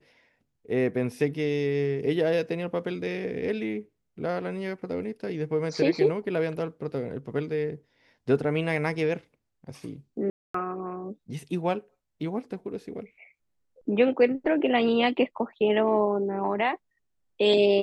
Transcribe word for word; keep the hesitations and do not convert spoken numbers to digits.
Eh, pensé que ella había tenido el papel de Ellie, la, la niña que es protagonista, y después me Sí, enteré que sí. no, que le habían dado el, prota- el papel de, de otra mina que nada que ver. Así. No. Y es igual, igual, te juro, es igual. Yo encuentro que la niña que escogieron ahora